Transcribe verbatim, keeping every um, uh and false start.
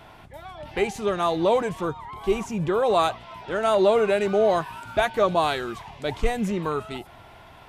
Bases are now loaded for Casey Durlot. They're not loaded anymore. Becca Myers, Mackenzie Murphy,